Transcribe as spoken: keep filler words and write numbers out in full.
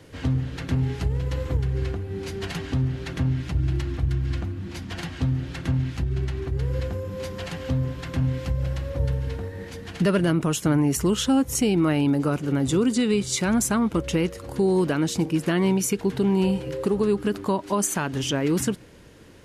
Dobar dan, poštovani slušalci, moje ime je Gordana Đurđević, a na samom početku današnjeg izdanja emisije Kulturni krugovi ukratko o sadržaju.